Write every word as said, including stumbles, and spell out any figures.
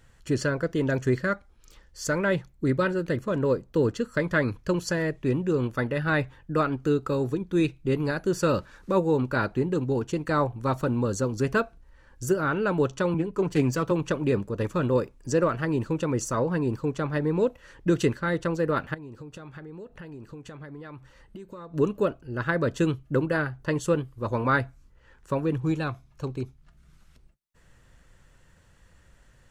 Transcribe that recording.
Chuyển sang các tin đáng chú ý khác. Sáng nay, Ủy ban nhân dân thành phố Hà Nội tổ chức khánh thành thông xe tuyến đường vành đai hai đoạn từ cầu Vĩnh Tuy đến ngã tư Sở, bao gồm cả tuyến đường bộ trên cao và phần mở rộng dưới thấp. Dự án là một trong những công trình giao thông trọng điểm của thành phố Hà Nội giai đoạn hai nghìn không trăm mười sáu đến hai nghìn không trăm hai mươi mốt, được triển khai trong giai đoạn hai nghìn không trăm hai mươi mốt đến hai nghìn không trăm hai mươi lăm, đi qua bốn quận là Hai Bà Trưng, Đống Đa, Thanh Xuân và Hoàng Mai. Phóng viên Huy Lam thông tin.